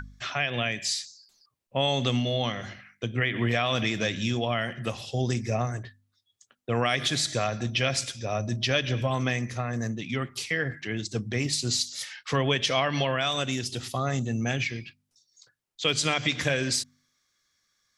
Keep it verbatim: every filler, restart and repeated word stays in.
highlights all the more the great reality that you are the holy God, the righteous God, the just God, the judge of all mankind, and that your character is the basis for which our morality is defined and measured. So it's not because